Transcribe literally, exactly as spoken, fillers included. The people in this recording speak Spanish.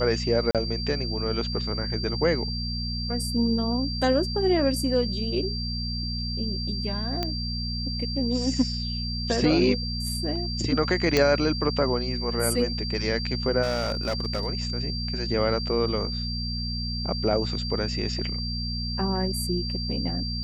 parecía realmente a ninguno de los personajes del juego. Pues no, tal vez podría haber sido Jill y, y ya, que tenía, pero Sí, no sé. sino que quería darle el protagonismo Sí, realmente, quería que fuera la protagonista, ¿sí? Que se llevara todos los aplausos, por así decirlo. ay, sí, qué pena.